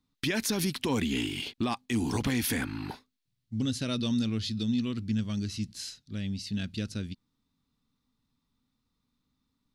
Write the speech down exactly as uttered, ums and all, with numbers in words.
Piața Victoriei la Europa F M. Bună seara, doamnelor și domnilor, bine v-am găsit la emisiunea Piața Victoriei.